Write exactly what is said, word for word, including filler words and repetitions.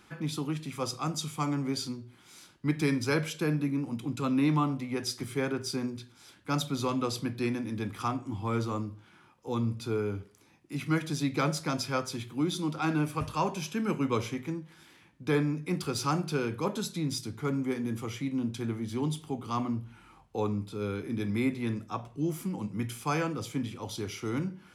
nicht so richtig was anzufangen wissen mit den Selbstständigen und Unternehmern, die jetzt gefährdet sind, ganz besonders mit denen in den Krankenhäusern. Und äh, ich möchte Sie ganz, ganz herzlich grüßen und eine vertraute Stimme rüberschicken, denn interessante Gottesdienste können wir in den verschiedenen Televisionsprogrammen und äh, in den Medien abrufen und mitfeiern. Das finde ich auch sehr schön.